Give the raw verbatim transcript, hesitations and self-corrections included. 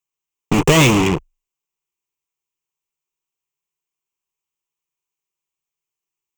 Entende?